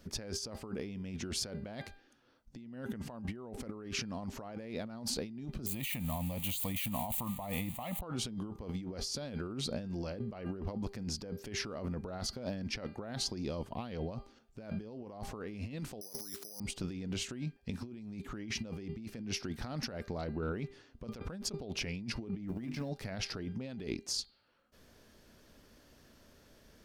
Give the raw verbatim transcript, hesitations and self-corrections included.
It has suffered a major setback. The American Farm Bureau Federation on Friday announced a new position on legislation offered by a bipartisan group of U S senators and led by Republicans Deb Fischer of Nebraska and Chuck Grassley of Iowa. That bill would offer a handful of reforms to the industry, including the creation of a beef industry contract library, but the principal change would be regional cash trade mandates.